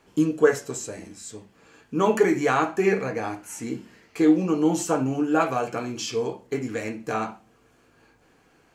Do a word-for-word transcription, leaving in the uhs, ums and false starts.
in questo senso. Non crediate, ragazzi, che uno non sa nulla va al talent show e diventa